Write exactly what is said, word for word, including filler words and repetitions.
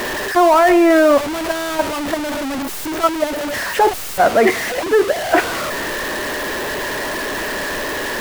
How are you? Oh my god, long time no see. I'm like, shut up. Like,